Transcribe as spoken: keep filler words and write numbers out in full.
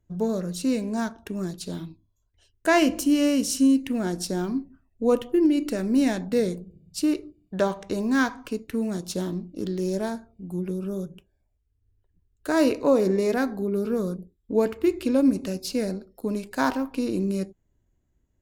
labolo ci ingak tung acam ka itye icingi tung acam wot pi mita mia adek ci dok ingak ki tung acam ilira gulu road ka i-o ilira gulu road wot pi kilomita acel kun ikato ki inget